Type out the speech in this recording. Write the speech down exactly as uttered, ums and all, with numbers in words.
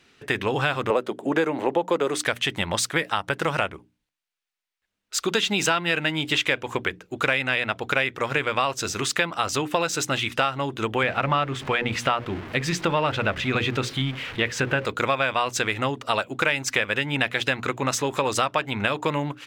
dlouhého doletu k úderům hluboko do Ruska, včetně Moskvy a Petrohradu. Skutečný záměr není těžké pochopit. Ukrajina je na pokraji prohry ve válce s Ruskem a zoufale se snaží vtáhnout do boje armádu Spojených států. Existovala řada příležitostí, jak se této krvavé válce vyhnout, ale ukrajinské vedení na každém kroku naslouchalo západním neokonům,